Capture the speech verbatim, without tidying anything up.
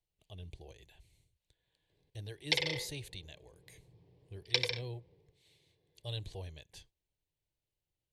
unemployed. And there is no safety network. There is no unemployment.